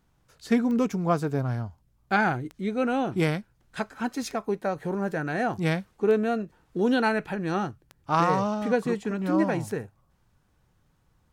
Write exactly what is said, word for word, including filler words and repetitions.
세금도 중과세되나요? 아, 이거는 예. 각각 한 채씩 갖고 있다가 결혼하잖아요. 예. 그러면 오 년 안에 팔면 아, 네, 비과세율 주는 특례가 있어요.